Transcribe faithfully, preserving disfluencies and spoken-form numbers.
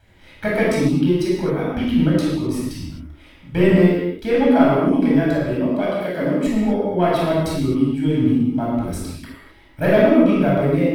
kaka tiyo gi geche kod apikni matiyo kod sitima. Bende, Ker mokalo Uhuru Kenyatta bende nopaki kaka nochungo wach mar tiyo gi jwelni mag plastik. Raila Odinga bende